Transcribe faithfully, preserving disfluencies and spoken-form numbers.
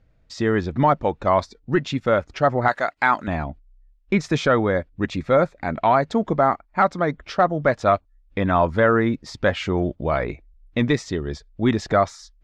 series of my podcast, Richie Firth Travel Hacker, out now. It's the show where Richie Firth and I talk about how to make travel better in our very special way. In this series, we discuss